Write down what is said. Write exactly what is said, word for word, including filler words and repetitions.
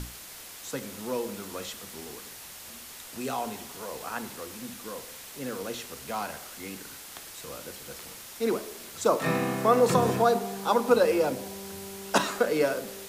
so they can grow in the relationship with the Lord. We all need to grow. I need to grow. You need to grow in a relationship with God, our Creator. So uh, that's what that's for. Anyway, so fun little song to play. I'm gonna put a um, a, a